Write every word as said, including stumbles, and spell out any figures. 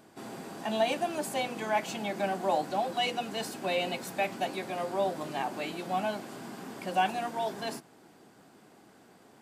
And lay them the same direction you're going to roll. Don't lay them this way and expect that you're going to roll them that way. You want to, because I'm going to roll this